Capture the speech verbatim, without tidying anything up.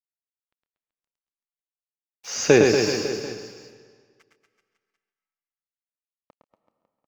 Ses.